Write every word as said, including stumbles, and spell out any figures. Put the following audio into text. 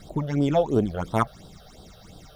คุณยังมีโรคอื่นอีกหรอครับ